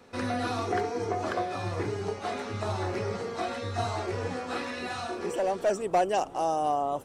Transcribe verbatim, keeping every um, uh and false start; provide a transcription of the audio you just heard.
Islam Fest ni banyak uh,